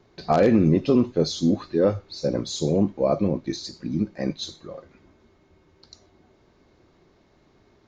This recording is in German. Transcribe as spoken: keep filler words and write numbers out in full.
Mit allen Mitteln versucht er, seinem Sohn Ordnung und Disziplin einzubläuen.